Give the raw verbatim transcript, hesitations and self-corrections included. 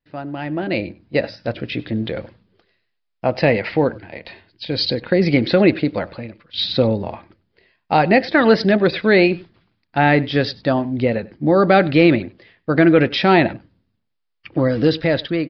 Fund my money. Yes, that's what you can do. I'll tell you, Fortnite. It's just a crazy game. So many people are playing it for so long. Uh, next on our list, number three, I just don't get it. More about gaming. We're going to go to China, where this past week,